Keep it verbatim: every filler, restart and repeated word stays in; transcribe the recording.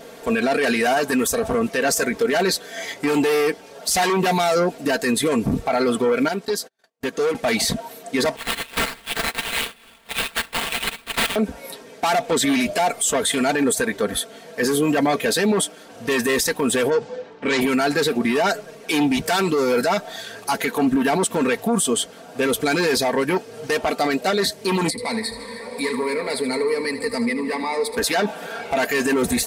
poner las realidades de nuestras fronteras territoriales y donde sale un llamado de atención para los gobernantes de todo el país. Y esa para posibilitar su accionar en los territorios. Ese es un llamado que hacemos desde este Consejo Regional de Seguridad, invitando de verdad a que concluyamos con recursos de los planes de desarrollo departamentales y municipales. Y el gobierno nacional obviamente también un llamado especial para que desde los distritos